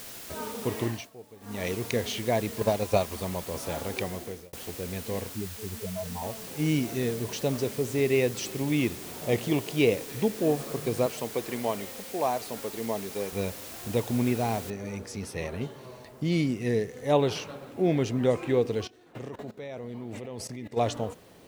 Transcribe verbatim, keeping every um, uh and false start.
porque lhes poupa dinheiro, que é chegar e podar as árvores à motosserra, que é uma coisa absolutamente horrível, que é normal. E eh, o que estamos a fazer é a destruir aquilo que é do povo, porque as árvores são património popular, são património da, da, da comunidade em que se inserem, e eh, elas, umas melhor que outras, recuperam e no verão seguinte lá estão